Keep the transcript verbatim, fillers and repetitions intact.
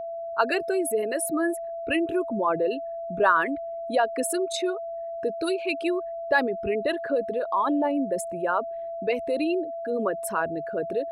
اگر تۄہہِ ذہنس منٛز پرنٹرُک ماڈل، برانڈ یا قٕسم چھُ تہٕ تُہۍ ہیٚکِو تمہِ پرنٹر خٲطرٕ آن لائن دٔستیاب بہتریٖن قۭمَت ژھارنہٕ خٲطرٕ۔